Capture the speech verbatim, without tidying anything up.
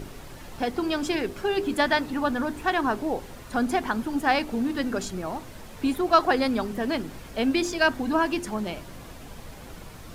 대통령실 풀기자단 일원으로 촬영하고 전체 방송사에 공유된 것이며 비속어 관련 영상은 엠비씨가 보도하기 전에